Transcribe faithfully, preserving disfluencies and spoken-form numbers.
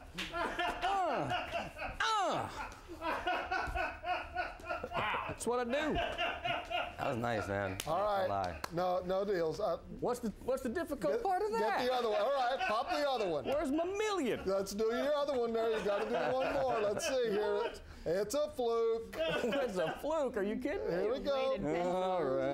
Uh, uh. Wow. That's what I do. That was nice, man. All right. No, no deals. Uh, what's the What's the difficult get, part of that? Get the other one. All right, pop the other one. Where's my million? Let's do your other one there. You got to do one more. Let's see here. It's a fluke. It's a fluke. Are you kidding me? Here we go. All right.